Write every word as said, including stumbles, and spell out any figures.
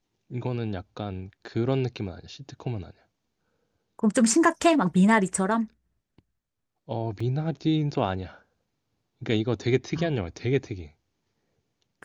이거는 약간 그런 느낌은 아니야. 시트콤은 아니야. 그럼 좀 심각해? 막 미나리처럼? 어, 미나리도 아니야. 그러니까 이거 되게 아, 특이한 영화야. 되게 특이해.